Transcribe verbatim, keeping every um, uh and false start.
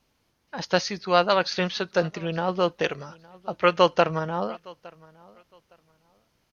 Està situada a l'extrem septentrional del terme, a prop del termenal